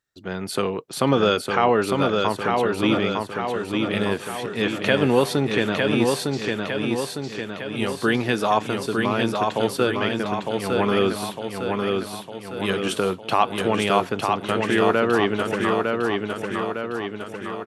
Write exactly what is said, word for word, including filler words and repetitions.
been. So some of the so powers, some of, of the powers leaving, powers leaving. And if if Kevin Wilson can, if Kevin Wilson can at Kevin least, Wilson can at you know, bring his offensive bring mind his to Tulsa and make them Tulsa, you know, one of those, you know, one of those, you know, just a top twenty offense in the country or whatever, even if they're or whatever, even if they're or whatever, even if they're